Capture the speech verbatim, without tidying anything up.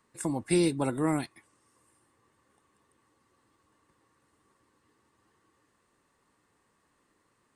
From a pig but a grunt.